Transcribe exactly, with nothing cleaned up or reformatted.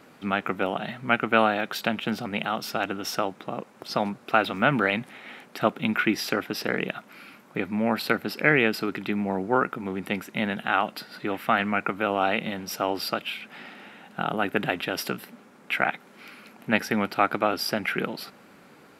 microvilli. Microvilli are extensions on the outside of the cell, pl cell plasma membrane to help increase surface area. We have more surface area, so we can do more work of moving things in and out. So you'll find microvilli in cells such uh, like the digestive tract. The next thing we'll talk about is centrioles.